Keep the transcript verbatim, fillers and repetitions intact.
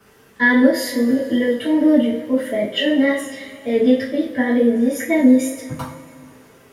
À Mossoul, le tombeau du prophète Jonas est détruit par les islamistes.